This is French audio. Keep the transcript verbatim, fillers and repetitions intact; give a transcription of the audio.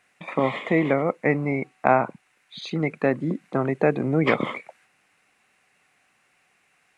Jennifer Taylor est née à Schenectady dans l'État de New York.